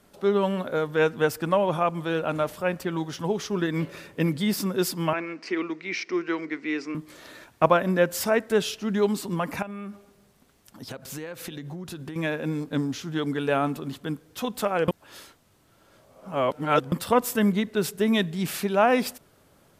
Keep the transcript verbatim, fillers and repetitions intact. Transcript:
Bildung, äh, wer es genau haben will, an der Freien Theologischen Hochschule in, in Gießen ist mein Theologiestudium gewesen. Aber in der Zeit des Studiums, und man kann, ich habe sehr viele gute Dinge in, im Studium gelernt und ich bin total, äh, und trotzdem gibt es Dinge, die vielleicht